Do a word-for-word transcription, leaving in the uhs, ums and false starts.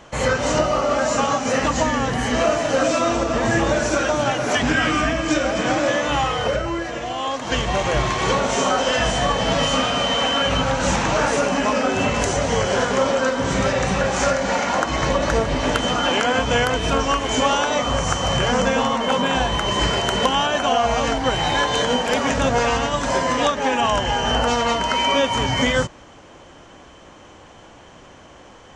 Look at all of them. This is beer.